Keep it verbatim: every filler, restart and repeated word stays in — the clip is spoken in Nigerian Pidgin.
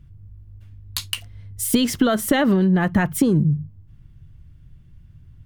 six plus seven na thirteen.